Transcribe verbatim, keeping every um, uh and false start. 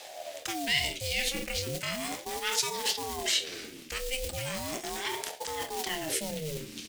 També hi és representada la base dels grups, tot vinculada a l'art de la telefònica.